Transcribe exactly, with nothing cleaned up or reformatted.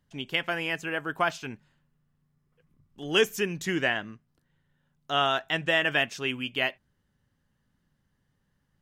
you can't find the answer to every question. Listen to them. Uh, and then eventually we get